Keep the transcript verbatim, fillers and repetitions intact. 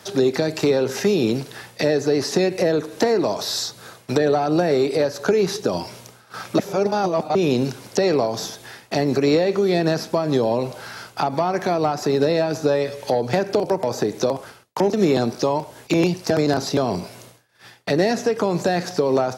explica que el fin es decir el telos de la ley es Cristo. La palabra fin, telos, en griego y en español, abarca las ideas de objeto, propósito, cumplimiento y terminación. En este contexto, las